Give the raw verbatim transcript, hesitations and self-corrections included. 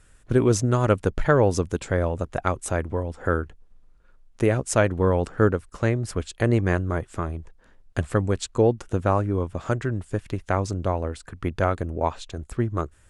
But it was not of the perils of the trail that the outside world heard. The outside world heard of claims which any man might find, and from which gold to the value of a hundred and fifty thousand dollars could be dug and washed in three months.